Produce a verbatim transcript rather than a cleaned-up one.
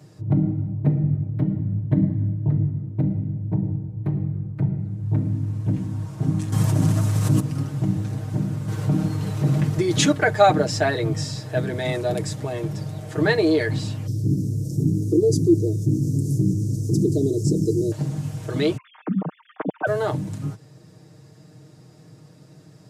The Chupacabra sightings have remained unexplained for many years. For most people, it's become an accepted myth. For me, I don't know.